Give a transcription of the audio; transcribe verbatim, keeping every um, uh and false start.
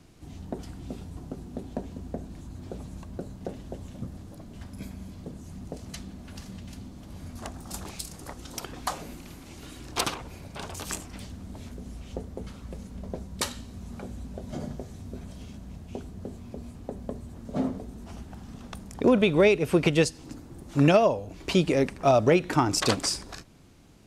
It would be great if we could just know peak uh, rate constants.